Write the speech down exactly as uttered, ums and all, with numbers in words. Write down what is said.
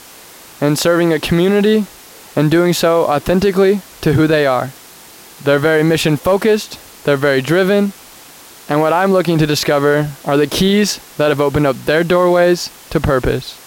and serving a community and doing so authentically to who they are. They're very mission focused, they're very driven, and what I'm looking to discover are the keys that have opened up their doorways to purpose.